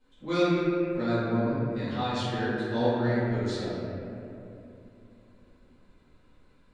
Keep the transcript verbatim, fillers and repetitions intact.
William, cried the woman, in high spirits, all ready to put us out.